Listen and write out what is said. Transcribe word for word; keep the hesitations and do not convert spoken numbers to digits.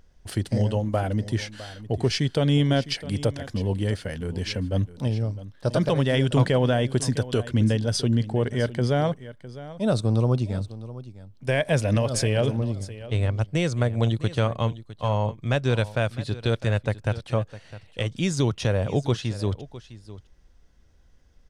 fit módon bármit is okosítani, mert segít a technológiai fejlődés ebben. Nem tudom, hogy eljutunk-e odáig, hogy szinte tök mindegy lesz, hogy mikor érkezel. Én azt gondolom, hogy igen. De ez lenne a cél. Igen, mert nézd meg mondjuk, hogyha a, a medőre felfűzött történetek, tehát hogyha egy izzócsere, okos izzócsere,